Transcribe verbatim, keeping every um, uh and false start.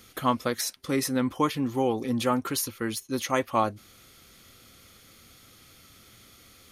complex plays an important role in John Christopher's The Tripod.